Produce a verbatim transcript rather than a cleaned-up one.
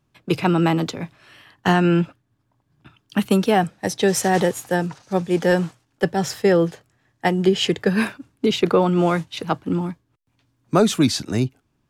become a manager. Um, I think, yeah, as Joe said, it's the probably the, the best field, and this should go this should go on more, should happen more. Most recently,